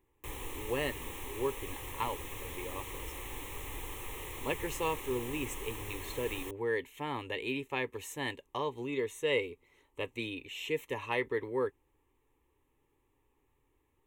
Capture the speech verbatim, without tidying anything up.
When working out of the office, Microsoft released a new study where it found that eighty-five percent of leaders say that the shift to hybrid work